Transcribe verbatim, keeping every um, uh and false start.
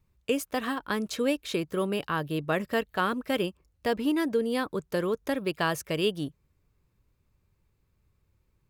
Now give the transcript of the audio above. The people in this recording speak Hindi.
इस तरह अनछुए क्षेत्रों में आगे बढ़कर काम करें तभी न दुनिया उत्तरोत्तर विकास करेगी।